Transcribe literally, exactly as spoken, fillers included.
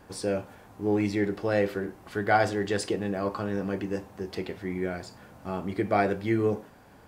So a little easier to play for, for guys that are just getting into elk hunting. That might be the, the ticket for you guys. Um, you could buy the bugle